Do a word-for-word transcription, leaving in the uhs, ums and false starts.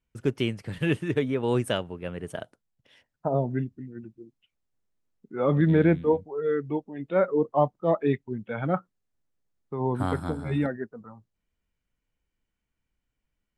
उसको चेंज कर ये वो हिसाब हो गया मेरे साथ। हाँ बिल्कुल बिल्कुल। अभी मेरे दो हम्म। दो पॉइंट है और आपका एक पॉइंट है है ना। तो अभी हाँ तक हाँ तो मैं हाँ ही हाँ। आगे चल रहा हूँ।